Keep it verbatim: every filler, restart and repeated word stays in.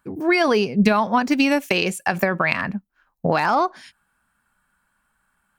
really don't want to be the face of their brand. Well,